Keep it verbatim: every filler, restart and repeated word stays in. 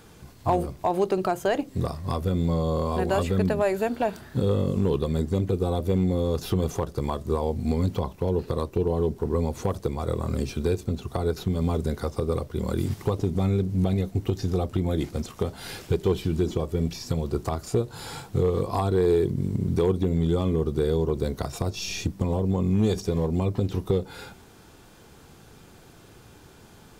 Au avem. avut încasări? Da, avem... Ne dați și câteva exemple? Uh, nu dăm exemple, dar avem uh, sume foarte mari. La momentul actual, operatorul are o problemă foarte mare la noi în județ, pentru că are sume mari de încasat de la primării. Toate banii, banii acum toți de la primării, pentru că pe toți județul avem sistemul de taxă, uh, are de ordinul milioanelor de euro de încasat și, până la urmă, nu este normal, pentru că